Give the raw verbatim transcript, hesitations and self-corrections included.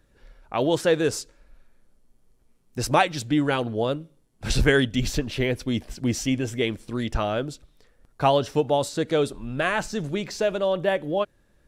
I will say this. This might just be round one. There's a very decent chance we we see this game three times. College football sickos, massive week seven on deck. One.